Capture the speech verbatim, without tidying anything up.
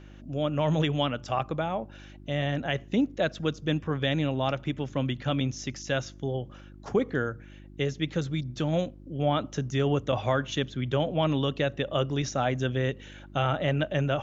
want, normally want to talk about. And I think that's what's been preventing a lot of people from becoming successful quicker, is because we don't want to deal with the hardships. We don't want to look at the ugly sides of it. Uh, and, and the